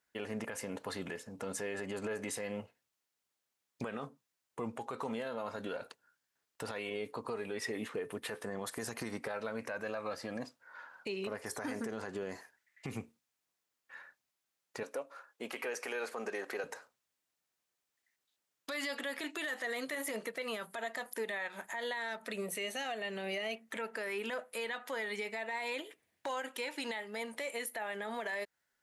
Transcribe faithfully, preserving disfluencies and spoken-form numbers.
y las indicaciones posibles. Entonces ellos les dicen, bueno, por un poco de comida vamos a ayudar. Entonces ahí Cocodrilo dice, hijo de pucha, tenemos que sacrificar la mitad de las raciones sí. para que esta gente nos ayude. ¿Cierto? ¿Y qué crees que le respondería el pirata? Pues yo creo que el pirata, la intención que tenía para capturar a la princesa o a la novia de Crocodilo era poder llegar a él porque finalmente estaba enamorado de